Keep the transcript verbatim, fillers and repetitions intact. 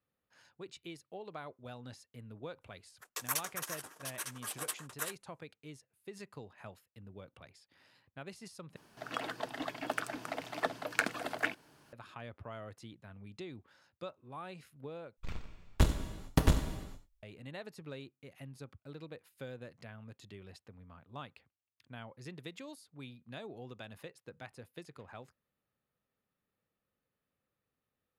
which is all about wellness in the workplace. Now, like I said there in the introduction, today's topic is physical health in the workplace. Now, this is something of a higher priority than we do, but life, work, and inevitably it ends up a little bit further down the to-do list than we might like. Now, as individuals, we know all the benefits that better physical health